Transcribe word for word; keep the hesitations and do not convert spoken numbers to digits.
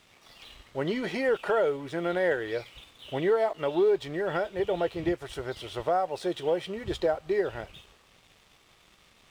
When you hear crows in an area, when you're out in the woods and you're hunting, it don't make any difference if it's a survival situation, you're just out deer hunting.